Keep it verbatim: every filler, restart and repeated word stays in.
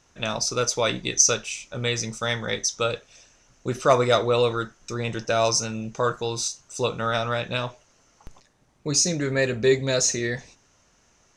now, so that's why you get such amazing frame rates. But we've probably got well over three hundred thousand particles floating around right now. We seem to have made a big mess here.